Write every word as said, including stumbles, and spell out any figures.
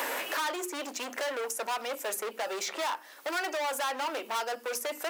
खाली सीट जीतकर लोकसभा में फिर से प्रवेश किया। उन्होंने दो हज़ार नौ में भागलपुर से फिर